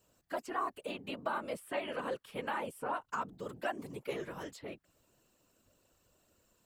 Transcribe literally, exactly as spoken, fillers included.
कचराक एहि डिब्बा में सड़ि रहल खेनाइ सँ आब दुर्गंध निकलि रहल छैक।